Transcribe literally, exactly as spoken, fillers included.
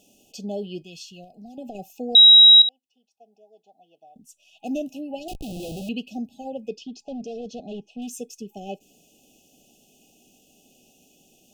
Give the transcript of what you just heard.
to know you this year at one of our four Teach Them Diligently events. And then throughout the year, when you become part of the Teach Them Diligently three sixty-five